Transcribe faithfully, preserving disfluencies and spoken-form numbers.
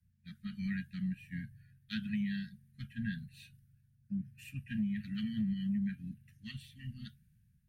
La parole est à Monsieur Adrien Quatennens pour soutenir l'amendement numéro trois cent vingt.